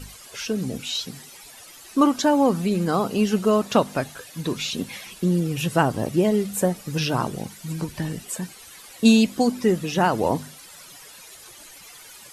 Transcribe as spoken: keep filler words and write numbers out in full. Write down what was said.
przymusi. Mruczało wino, iż go czopek dusi i żwawe wielce wrzało w butelce. I puty wrzało,